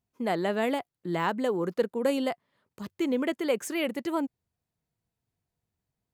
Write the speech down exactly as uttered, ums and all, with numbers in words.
நல்ல வேள லேப்ல ஒருத்தர் கூட இல்ல, பத்து நிமிடத்தில் எக்ஸ்ரே எடுத்துட்டு வந்து